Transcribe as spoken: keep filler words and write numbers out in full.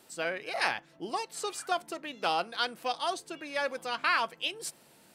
So, yeah, lots of stuff to be done, and for us to be able to have instant